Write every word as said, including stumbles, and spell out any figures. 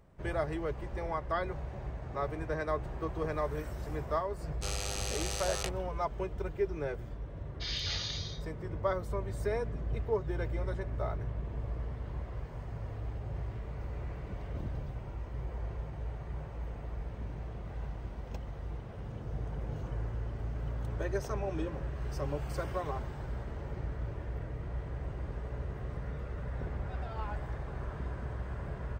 Beira Rio aqui tem um atalho na Avenida Reinaldo, doutor Reinaldo Cimentalzi. E sai aqui no, na Ponte Tranqueiro Neve, sentido bairro São Vicente e Cordeiro, aqui onde a gente tá, né? Pega essa mão mesmo, essa mão que sai pra lá.